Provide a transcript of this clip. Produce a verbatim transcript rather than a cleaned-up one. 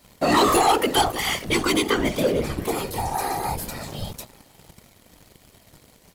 もっともっと横で食べている。